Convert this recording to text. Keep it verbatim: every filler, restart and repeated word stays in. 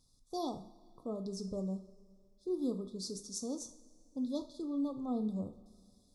"There!" cried Isabella. "You hear what your sister says, and yet you will not mind her."